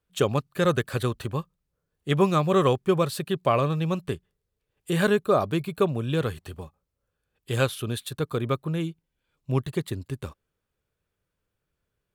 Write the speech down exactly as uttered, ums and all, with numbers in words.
ଚମତ୍କାର ଦେଖାଯାଉଥିବ ଏବଂ ଆମର ରୌପ୍ୟ ବାର୍ଷିକୀ ପାଳନ ନିମନ୍ତେ ଏହାର ଏକ ଆବେଗିକ ମୂଲ୍ୟ ରହିଥିବ, ଏହା ସୁନିଶ୍ଚିତ କରିବାକୁ ନେଇ ମୁଁ ଟିକେ ଚିନ୍ତିତ।